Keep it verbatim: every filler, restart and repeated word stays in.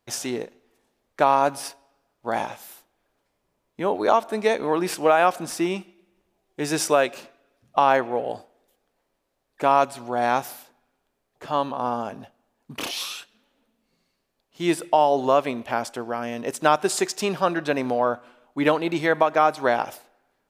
I see it. God's wrath. You know what we often get, or at least what I often see, is this like eye roll. God's wrath, come on. He is all loving, Pastor Ryan. It's not the sixteen hundreds anymore. We don't need to hear about God's wrath.